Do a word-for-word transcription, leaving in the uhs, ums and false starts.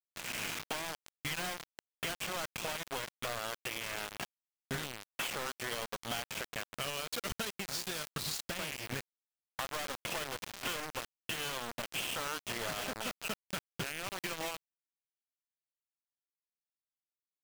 Well, you know, guess who I played with uh, at the end? Sergio the Mexican. Oh, that's right. He's in Spain. I'd rather play with Phil than Jill than Sergio. They only get along.